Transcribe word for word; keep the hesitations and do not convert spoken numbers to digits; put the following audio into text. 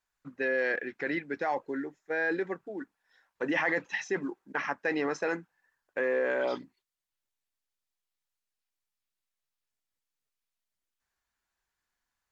الكارير بتاعه كله في ليفربول، فدي حاجه تحسب له. الناحيه الثانيه مثلا آه